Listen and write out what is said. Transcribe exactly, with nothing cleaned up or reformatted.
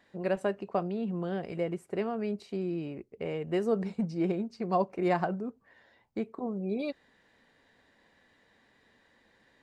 Engraçado que com a minha irmã, ele era extremamente, eh, desobediente, malcriado, e comigo